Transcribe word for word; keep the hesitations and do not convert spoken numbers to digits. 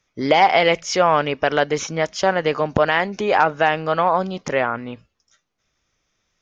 Le elezioni per la designazione dei componenti avvengono ogni tre anni.